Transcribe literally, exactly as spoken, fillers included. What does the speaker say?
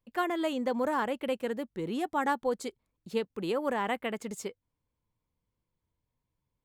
கொடைக்கானல்ல இந்த முறை அறை கிடைக்கிறது பெரிய பாடா போச்சு. எப்படியோ ஒரு அறை கிடைச்சிடுச்சு.